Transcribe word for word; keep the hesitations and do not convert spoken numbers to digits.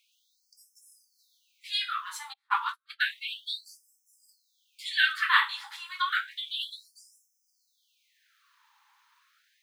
พี่บอกแล้วใช่ไหมคะว่าไม่แบบนี้ที่รักขนาดนี้พี่ไม่ต้องหนักไปตรงนี้